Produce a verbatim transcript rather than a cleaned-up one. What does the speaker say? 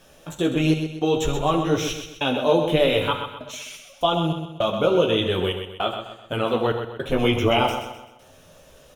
have to be able to understand, okay, how much fun ability do we have? In other words, can we draft